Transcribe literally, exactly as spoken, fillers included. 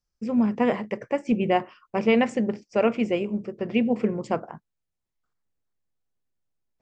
ثم هت- هتكتسبي ده، وهتلاقي نفسك بتتصرفي زيهم في التدريب وفي المسابقة.